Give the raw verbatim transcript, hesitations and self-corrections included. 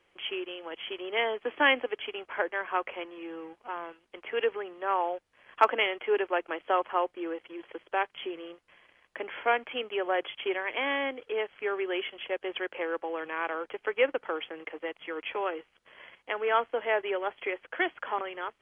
cheating, what cheating is, the signs of a cheating partner, how can you um, intuitively know, how can an intuitive like myself help you if you suspect cheating, confronting the alleged cheater, and if your relationship is repairable or not, or to forgive the person because that's your choice. And we also have the illustrious Chris calling us